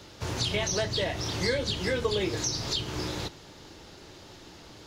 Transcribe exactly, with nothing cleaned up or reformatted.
Can't let that. You're, you're the leader.